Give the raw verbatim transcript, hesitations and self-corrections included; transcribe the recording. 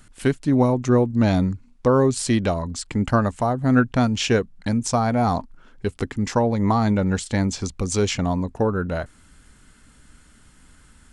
fifty well-drilled men, Burroughs Sea Dogs, can turn a five hundred ton ship inside out if the controlling mind understands his position on the quarterdeck.